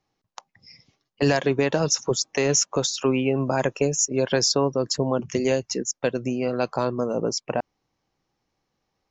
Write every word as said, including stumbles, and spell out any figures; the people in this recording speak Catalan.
En la ribera els fusters construïen barques i el ressò del seu martelleig es perdia en la calma de vesprada.